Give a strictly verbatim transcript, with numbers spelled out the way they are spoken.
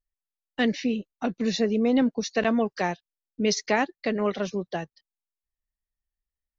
En fi, el procediment em costarà molt car, més car que no el resultat.